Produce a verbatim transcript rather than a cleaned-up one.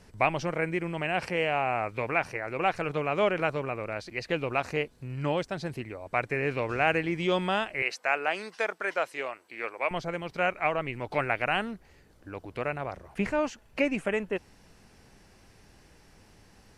Vamos a rendir un homenaje a doblaje, al doblaje, a los dobladores, las dobladoras. Y es que el doblaje no es tan sencillo. Aparte de doblar el idioma, está la interpretación. Y os lo vamos a demostrar ahora mismo con la gran locutora Navarro. Fijaos qué diferente...